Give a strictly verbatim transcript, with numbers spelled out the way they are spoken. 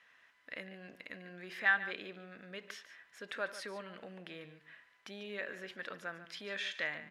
in, inwiefern wir eben mit Situationen umgehen, die sich mit unserem Tier stellen.